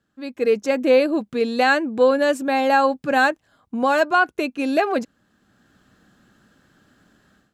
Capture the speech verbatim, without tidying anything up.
विक्रेचें ध्येय हुंपिल्ल्यान बोनस मेळ्ळ्या उपरांत मळबाक तेंकिल्ले म्हजे